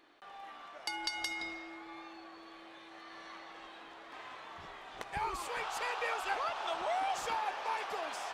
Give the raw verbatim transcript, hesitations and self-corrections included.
Oh, sweet chin music! What in the world? Shawn Michaels!